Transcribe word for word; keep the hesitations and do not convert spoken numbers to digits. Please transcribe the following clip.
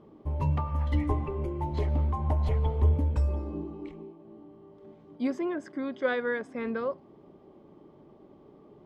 Using a screwdriver as handle,